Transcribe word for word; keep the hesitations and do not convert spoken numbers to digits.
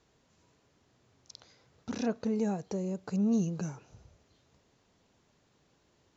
проклятая книга